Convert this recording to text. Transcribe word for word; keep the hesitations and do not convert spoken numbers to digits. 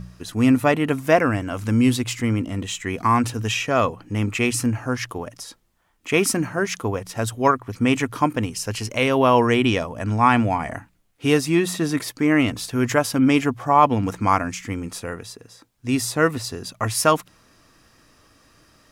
We invited a veteran of the music streaming industry onto the show named Jason Hershkowitz. Jason Hershkowitz has worked with major companies such as A O L Radio and LimeWire. He has used his experience to address a major problem with modern streaming services. These services are self-